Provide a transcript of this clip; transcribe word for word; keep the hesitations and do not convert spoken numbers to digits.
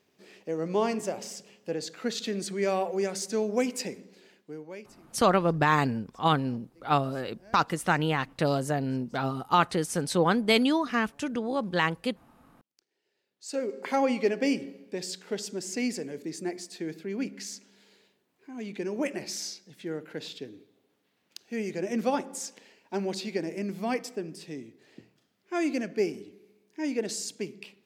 It reminds us that as Christians we are we are still waiting. We're waiting. Sort of a ban on uh, Pakistani actors and uh, artists and so on. Then you have to do a blanket. So how are you going to be this Christmas season over these next two or three weeks? How are you going to witness if you're a Christian? Who are you going to invite? And what are you going to invite them to? How are you going to be? How are you going to speak?